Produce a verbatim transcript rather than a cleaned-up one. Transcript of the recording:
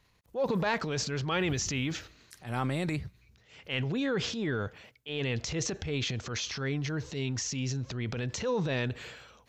Welcome back, listeners. My name is Steve. And I'm Andy. And we are here in anticipation for Stranger Things Season three. But until then,